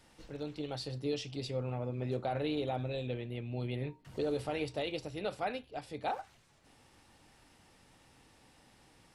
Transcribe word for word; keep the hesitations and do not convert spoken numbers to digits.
Perdón, tiene más sentido si quieres llevar un medio carry y el hambre le viene muy bien. Cuidado que Fanic está ahí. ¿Qué está haciendo Fanic? ¿A F K?